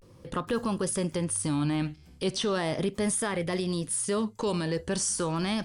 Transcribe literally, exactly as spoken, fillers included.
proprio con questa intenzione, e cioè ripensare dall'inizio come le persone